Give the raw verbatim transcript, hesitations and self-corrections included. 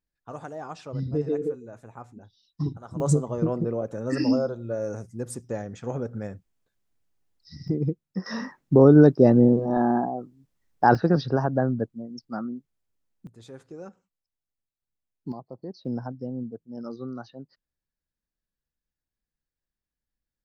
هروح الاقي عشرة باتمان هناك في ال- في الحفله. انا خلاص انا غيران دلوقتي، انا لازم اغير ال- اللبس بتاعي، مش هروح باتمان. بقول لك يعني آه، على فكرة مش هتلاقي حد عامل باتمان، اسمع مني. انت شايف كده؟ ما اعتقدش ان حد يعمل باتمان، اظن عشان